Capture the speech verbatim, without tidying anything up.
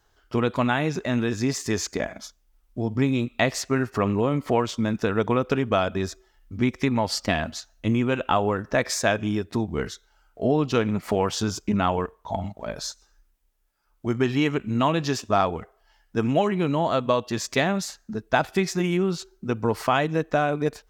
to recognize and resist these scams. We're bringing experts from law enforcement and regulatory bodies, victims of scams, and even our tech-savvy YouTubers, all joining forces in our conquest. We believe knowledge is power. The more you know about these scams, the tactics they use, the profile they target,